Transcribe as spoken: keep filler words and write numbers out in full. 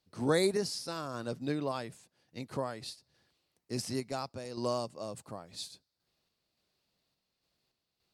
greatest sign of new life in Christ is the agape love of Christ.